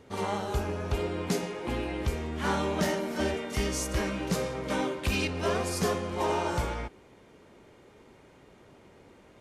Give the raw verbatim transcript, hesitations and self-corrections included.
However distant, don't keep us apart.